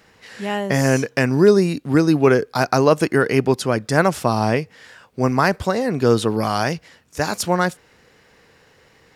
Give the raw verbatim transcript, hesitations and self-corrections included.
Yes. And and really, really what it, I, I love that you're able to identify when my plan goes awry, that's when I